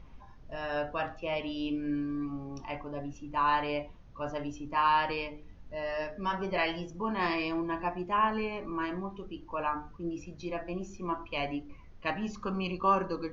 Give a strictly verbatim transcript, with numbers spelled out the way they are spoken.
eh, quartieri mh, ecco, da visitare, cosa visitare. Eh, ma vedrai, Lisbona è una capitale, ma è molto piccola, quindi si gira benissimo a piedi. Capisco e mi ricordo che